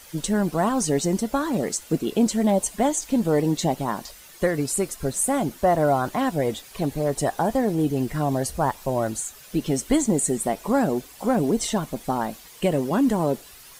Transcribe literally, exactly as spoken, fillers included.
You turn browsers into buyers with the Internet's best converting checkout. thirty-six percent better on average compared to other leading commerce platforms. Because businesses that grow, grow with Shopify. Get a one dollar